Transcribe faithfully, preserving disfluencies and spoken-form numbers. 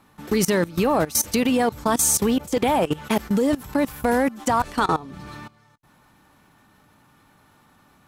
Reserve your Studio Plus suite today at live preferred dot com.